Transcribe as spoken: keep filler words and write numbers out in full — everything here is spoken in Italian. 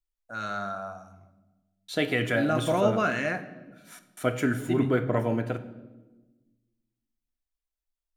Ehm, Sai che cioè, la adesso fa prova è f faccio il dimmi. furbo e provo a metter